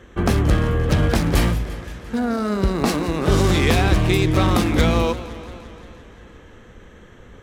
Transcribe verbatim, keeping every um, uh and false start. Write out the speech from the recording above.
Oh, yeah, keep on going.